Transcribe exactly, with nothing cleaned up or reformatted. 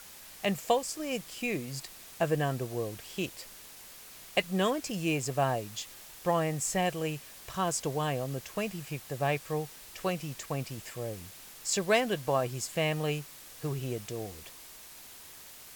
and falsely accused of an underworld hit. At ninety years of age, Brian sadly passed away on the twenty-fifth of April twenty twenty-three, surrounded by his family, who he adored.